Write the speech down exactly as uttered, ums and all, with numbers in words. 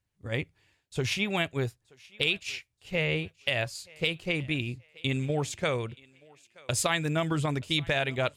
right? So she went with H K S K K B in Morse code, assigned the numbers on the keypad, and got